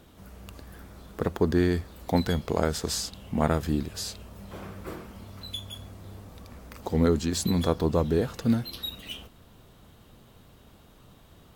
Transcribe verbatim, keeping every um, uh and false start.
para poder contemplar essas maravilhas. Como eu disse, não está todo aberto, né?